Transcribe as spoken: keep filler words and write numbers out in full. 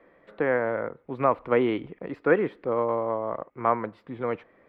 Что я узнал в твоей истории, что мама действительно очень